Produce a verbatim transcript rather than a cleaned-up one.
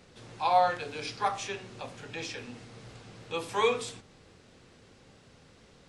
are the destruction of tradition, the fruits